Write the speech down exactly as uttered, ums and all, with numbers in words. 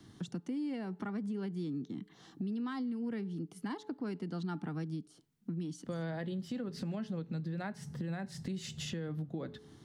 что ты проводила деньги. Минимальный уровень, ты знаешь, какой ты должна проводить в месяц? Ориентироваться можно вот на двенадцать-тринадцать тысяч в год.